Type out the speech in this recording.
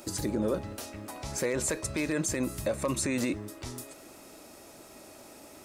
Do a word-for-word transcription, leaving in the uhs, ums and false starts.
വെച്ചിരിക്കുന്നത് sales experience in F M C G